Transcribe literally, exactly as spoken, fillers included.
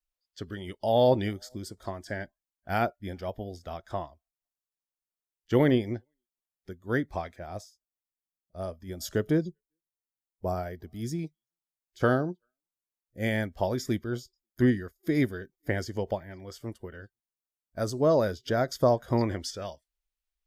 to bring you all new exclusive content at the undroppables dot com. Joining the great podcast of The Unscripted by DeBeasy, Term, and Polly Sleepers, three of your favorite fantasy football analysts from Twitter, as well as Jax Falcone himself.